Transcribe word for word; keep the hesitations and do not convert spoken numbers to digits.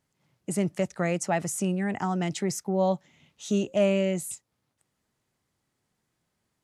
is in fifth grade. So I have a senior in elementary school. He is